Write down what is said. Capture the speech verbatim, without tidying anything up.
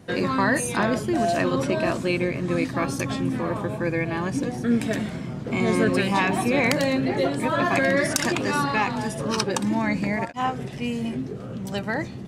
a heart, obviously, which I will take out later and do a cross-section for for further analysis. Okay. And we have here, if I can just cut this back just a little bit more here, to have the liver